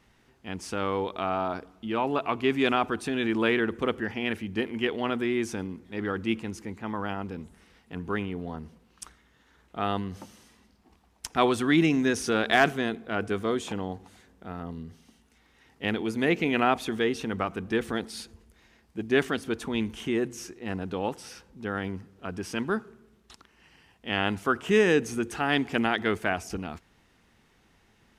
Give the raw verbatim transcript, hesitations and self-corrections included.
And so uh, y'all, I'll give you an opportunity later to put up your hand if you didn't get one of these, and maybe our deacons can come around and, and bring you one. Um, I was reading this uh, Advent uh, devotional, um, and it was making an observation about the difference, the difference between kids and adults during uh, December. And for kids, the time cannot go fast enough.